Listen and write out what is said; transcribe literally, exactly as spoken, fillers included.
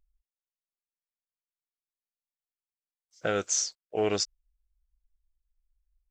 Evet, orası.